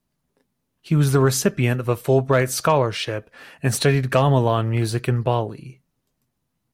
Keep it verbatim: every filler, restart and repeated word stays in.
He was the recipient of a Fulbright Scholarship and studied gamelan music in Bali.